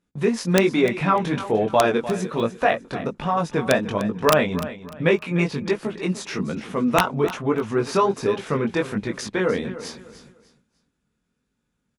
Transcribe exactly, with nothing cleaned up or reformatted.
This may be accounted for by the physical effect of the past event on the brain, making it a different instrument from that which would have resulted from a different experience.